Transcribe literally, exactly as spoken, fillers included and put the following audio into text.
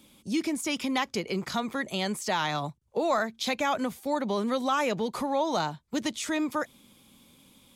You can stay connected in comfort and style. Or check out an affordable and reliable Corolla with a trim for